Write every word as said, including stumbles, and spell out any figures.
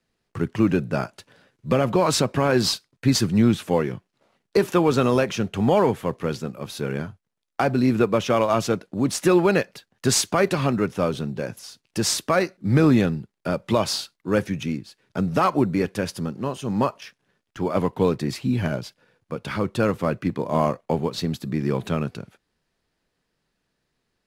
precluded that. But I've got a surprise piece of news for you. If there was an election tomorrow for president of Syria, I believe that Bashar al-Assad would still win it, despite one hundred thousand deaths, despite million uh, plus refugees. And that would be a testament not so much to whatever qualities he has, but to how terrified people are of what seems to be the alternative.